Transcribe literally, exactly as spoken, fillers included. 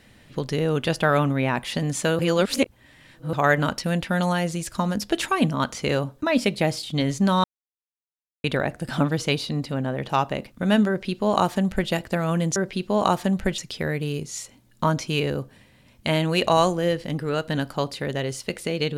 People do, just our own reactions. So healers, it's hard not to internalize these comments, but try not to. My suggestion is not redirect the conversation to another topic. Remember, people often project their own insecurities. People often project insecurities onto you. And we all live and grew up in a culture that is fixated